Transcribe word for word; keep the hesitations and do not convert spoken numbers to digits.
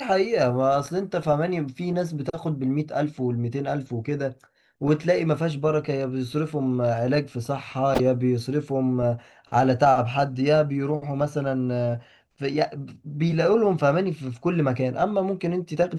حقيقة، ما اصل انت فاهماني، في ناس بتاخد بالمية الف والميتين الف وكده، وتلاقي ما فيهاش بركة، يا بيصرفهم علاج في صحة، يا بيصرفهم على تعب حد، يا بيروحوا مثلا في، يا بيلاقوا لهم فاهماني في في كل مكان. اما ممكن انت تاخدي